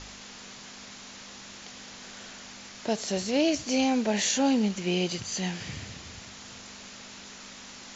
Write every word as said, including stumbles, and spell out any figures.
под созвездием большой медведицы